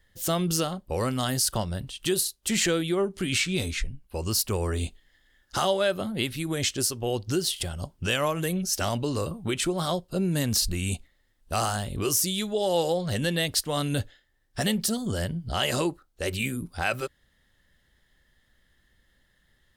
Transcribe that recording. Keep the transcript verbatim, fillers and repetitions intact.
thumbs up or a nice comment just to show your appreciation for the story. However, if you wish to support this channel, there are links down below which will help immensely. I will see you all in the next one, and until then, I hope that you have a